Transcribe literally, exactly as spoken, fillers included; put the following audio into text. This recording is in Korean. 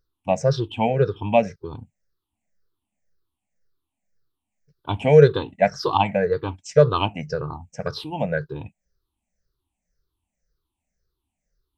나 사실 겨울에도 반바지 입고 다녀. 아, 겨울에 그러니까 약속, 아, 그러니까 약간 집 앞 나갈 때 있잖아. 잠깐 친구 만날 때.